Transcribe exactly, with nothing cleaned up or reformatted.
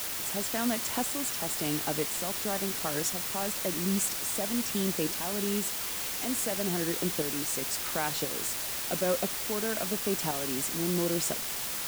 has found that Tesla's testing of its self-driving cars have caused at least seventeen fatalities and seven hundred thirty-six crashes. About a quarter of the fatalities were motorcycles.